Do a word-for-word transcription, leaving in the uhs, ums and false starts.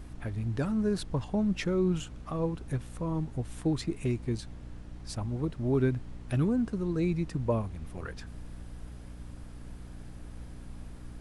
Having done this, Pahom chose out a farm of forty acres, some of it wooded, and went to the lady to bargain for it.